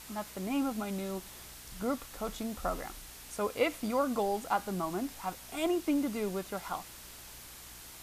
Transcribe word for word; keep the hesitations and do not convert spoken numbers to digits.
And that's the name of my new group coaching program. So if your goals at the moment have anything to do with your health,